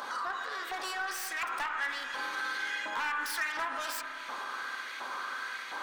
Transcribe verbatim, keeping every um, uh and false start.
Welcome videos, not that many. Um, sorry, no voice.